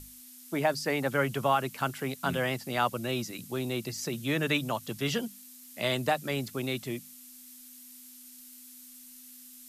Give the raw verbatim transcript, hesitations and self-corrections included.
We have seen a very divided country under Anthony Albanese. We need to see unity, not division, and that means we need to